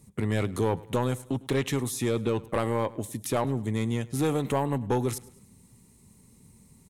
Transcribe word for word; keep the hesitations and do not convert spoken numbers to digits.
Премиер Гълъб Донев отрече Русия да е отправила официални обвинения за евентуална българска